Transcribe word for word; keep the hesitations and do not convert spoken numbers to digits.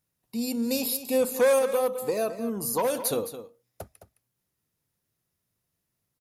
die nicht gefördert werden sollte.